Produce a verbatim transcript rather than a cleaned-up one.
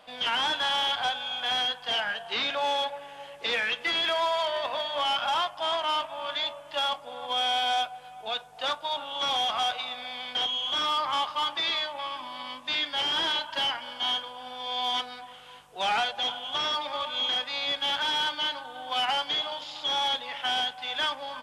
على ألا تعدلوا اعدلوا هو أقرب للتقوى واتقوا الله إن الله خبير بما تعملون وعد الله الذين آمنوا وعملوا الصالحات لهم